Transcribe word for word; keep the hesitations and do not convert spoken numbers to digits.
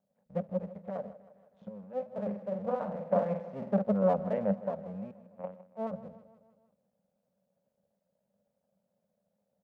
da purificare. Sulle reservare care există până la vremea stabilită în ordine.